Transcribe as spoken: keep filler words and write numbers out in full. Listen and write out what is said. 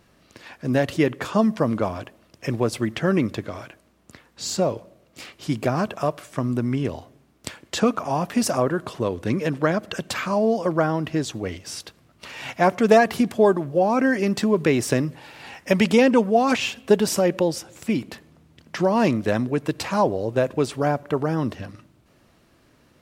and that he had come from God and was returning to God. So he got up from the meal, took off his outer clothing, and wrapped a towel around his waist. After that, he poured water into a basin and began to wash the disciples' feet, drying them with the towel that was wrapped around him.